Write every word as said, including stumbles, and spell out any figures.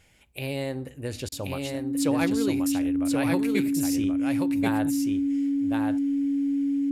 And there's just so much. And so I'm really excited about it. So I hope you can see that. I hope you can see that.